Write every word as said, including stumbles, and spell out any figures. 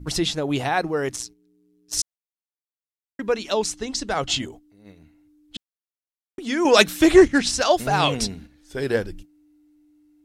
conversation that we had where it's everybody else thinks about you. Mm. You, like, figure yourself out. Mm. Say that again.